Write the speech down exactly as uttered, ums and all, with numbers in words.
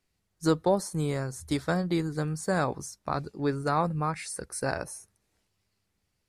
The Bosnians defended themselves but without much success.